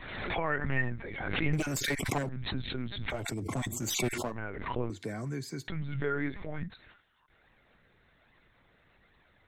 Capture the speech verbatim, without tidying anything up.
Department. They got the Indiana State Department systems. In fact, to the point the State Department had to close down their systems at various points.